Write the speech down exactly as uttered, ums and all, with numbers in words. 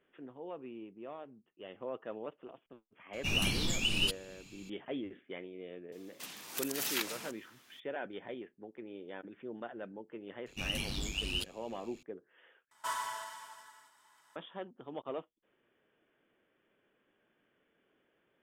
إن هو بي بيقعد يعني هو كممثل أصلًا في حياته العادية بي بي بيهيّس يعني ال ال كل الناس اللي مثلًا بيشوفوه في الشارع بيهيّس، ممكن يعمل فيهم مقلب، ممكن يهيّس معاهم، ممكن هو معروف كده. مشهد هم خلاص